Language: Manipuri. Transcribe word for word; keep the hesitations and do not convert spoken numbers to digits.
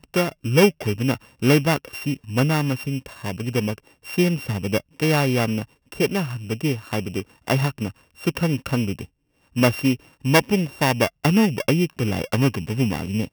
ꯇ ꯂꯧ ꯈꯣꯏꯕꯅ ꯂꯩꯕꯥꯛ ꯑꯁꯤ ꯃꯅꯥ-ꯃꯁꯤꯡ ꯊꯥꯕꯒꯤꯗꯃꯛ ꯁꯦꯝ ꯁꯥꯕꯗ ꯀꯌꯥ ꯌꯥꯝꯅ ꯈꯦꯠꯅꯍꯟꯕꯒꯦ ꯍꯥꯏꯕꯗꯨ ꯑꯩꯍꯥꯛꯅ ꯁꯨꯛꯈꯪ ꯈꯪꯂꯨꯗꯦ꯫ ꯃꯁꯤ ꯃꯄꯨꯡ ꯐꯥꯕ ꯑꯅꯧꯕ ꯑꯌꯦꯛꯄ ꯂꯥꯏ ꯑꯃꯒꯨꯝꯕꯕꯨ ꯃꯥꯜꯂꯤꯅꯦ!